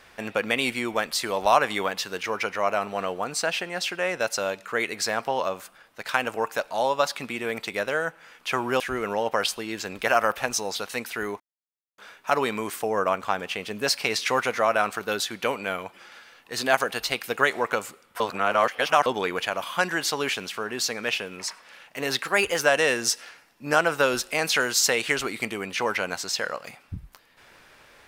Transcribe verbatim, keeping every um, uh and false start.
And, but many of you went to, a lot of you went to the Georgia Drawdown one oh one session yesterday. That's a great example of the kind of work that all of us can be doing together to reel through and roll up our sleeves and get out our pencils to think through how do we move forward on climate change. In this case, Georgia Drawdown, for those who don't know, is an effort to take the great work of globally, which had one hundred solutions for reducing emissions. And as great as that is, none of those answers say, here's what you can do in Georgia necessarily.